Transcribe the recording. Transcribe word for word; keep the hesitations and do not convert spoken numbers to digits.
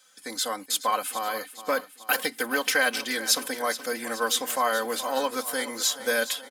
things on Spotify. But I think the real tragedy in something like the Universal Fire was all of the things that